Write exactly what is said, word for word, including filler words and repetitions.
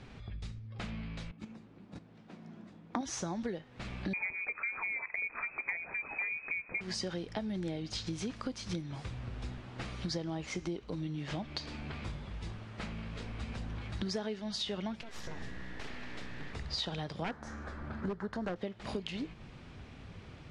Ensemble, vous serez amené à utiliser quotidiennement. Nous allons accéder au menu Vente. Nous arrivons sur l'encaissement. Sur la droite, le bouton d'appel Produit